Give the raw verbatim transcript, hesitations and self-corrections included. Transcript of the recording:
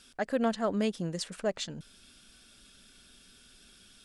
I could not help making this reflection.